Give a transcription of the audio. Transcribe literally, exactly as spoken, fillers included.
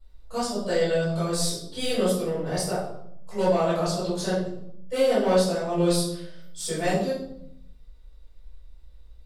kasvattajille, jotka olisi kiinnostunut näistä globaalikasvatuksen teemoista ja haluaisi syventyä